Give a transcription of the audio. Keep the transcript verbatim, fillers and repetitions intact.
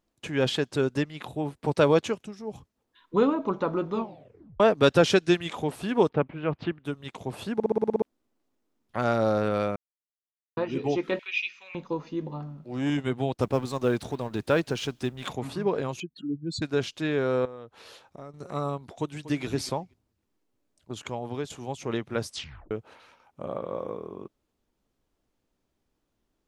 Tu achètes euh, des micros pour ta voiture toujours? Ouais, ouais, pour le tableau de bord. Ouais, bah t'achètes des microfibres, t'as plusieurs types de microfibres. Euh, Ouais, mais j'ai bon, j'ai quelques chiffons microfibres. euh. oui, mais bon, t'as pas besoin d'aller trop dans le détail. T'achètes des Mhm. microfibres et ensuite le mieux c'est d'acheter euh, un, un produit dégraissant. Parce qu'en vrai, souvent sur les plastiques, euh,